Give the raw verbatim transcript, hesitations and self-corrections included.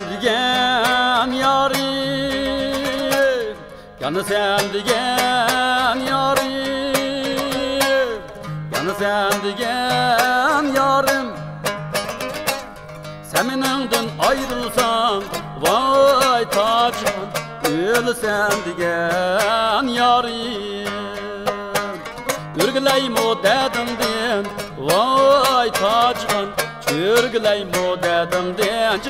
Digen yarim, yanı sen digen yarim, yanı sen digen yarim. Sen menenden ayrılsan, vay tacım, ölsen digen yarim. Ürgüleyim o dedimden, vay tacım, ürgüleyim o dedimden.